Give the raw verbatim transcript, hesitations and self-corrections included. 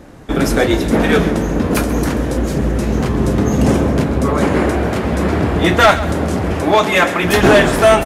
Происходить. Вперед. Итак, вот я приближаюсь к станции.